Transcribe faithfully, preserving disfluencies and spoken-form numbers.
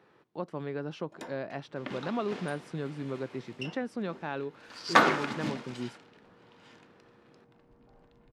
ott van még az a sok ö, este, amikor nem aludt, mert szúnyog zümmögött, és itt nincsen szúnyogháló, úgyhogy nem mondtunk víz.